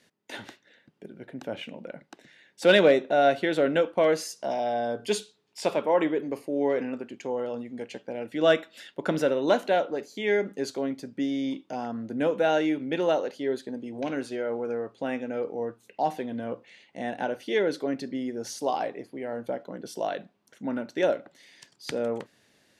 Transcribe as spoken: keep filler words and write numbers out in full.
Bit of a confessional there. So anyway, uh, here's our note parse. Uh, just stuff I've already written before in another tutorial, and you can go check that out if you like. What comes out of the left outlet here is going to be um, the note value. Middle outlet here is going to be one or zero, whether we're playing a note or offing a note. And out of here is going to be the slide, if we are in fact going to slide from one note to the other. So